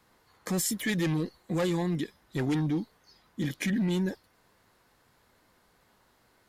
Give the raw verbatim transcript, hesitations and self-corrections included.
Constitué des monts Wyong et Windu, il culmine